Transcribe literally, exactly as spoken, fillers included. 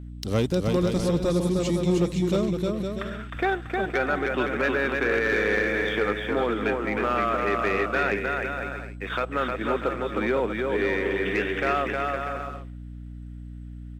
ראית אתמול את עשרת אלפים שהגיעו לכיכר? כן, כן, הפגנה מתוזמנת של השמאל, מזימה בעיניי, אחת מהמדינות המזויות, לרכב